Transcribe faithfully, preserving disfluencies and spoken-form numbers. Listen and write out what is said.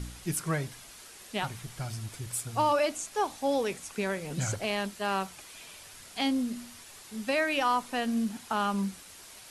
it's great. Yeah. But if it doesn't, it's... Uh, oh, it's the whole experience. Yeah. And, uh, and very often... Um,